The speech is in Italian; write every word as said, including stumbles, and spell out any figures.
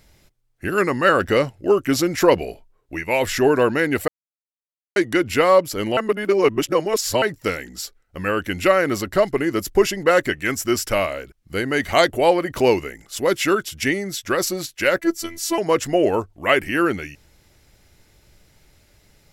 Here in America, work is in trouble. We've offshored our manufacturing, good jobs, and must make things. American Giant is a company that's pushing back against this tide. They make high-quality clothing, sweatshirts, jeans, dresses, jackets, and so much more right here in the